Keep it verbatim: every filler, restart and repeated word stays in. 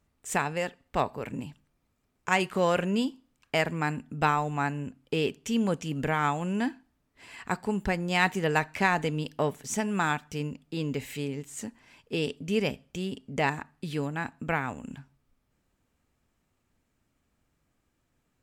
Xaver Pokorny. Ai corni Hermann Baumann e Timothy Brown, accompagnati dall'Academy of Saint Martin in the Fields e diretti da Yonah Brown.